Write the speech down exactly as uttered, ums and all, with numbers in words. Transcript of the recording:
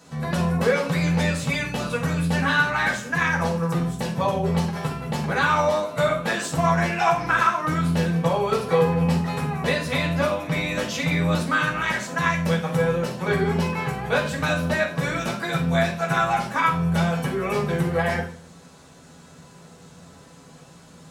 Well, me and Miss Hen was a roosting high last night on the roosting pole. When I woke up this morning, Lord, my roosting bowl was gold. Miss Hen told me that she was mine last night when the feathers flew, but she must have threw the coop with another cock-a-doodle-doo.